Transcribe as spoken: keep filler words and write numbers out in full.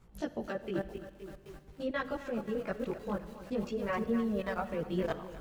แต่ปกตินี่นาก็เฟรนลี่กับทุกคนอย่างที่ร้านที่นี่นาก็เฟรนลี่ตลอด